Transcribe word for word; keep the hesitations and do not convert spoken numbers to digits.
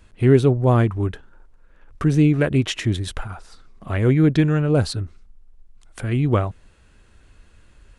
Here is a wide wood. Prithee, let each choose his path. I owe you a dinner and a lesson. Fare ye well.